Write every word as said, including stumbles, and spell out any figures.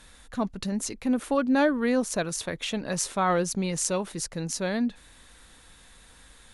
competence, it can afford no real satisfaction as far as mere self is concerned.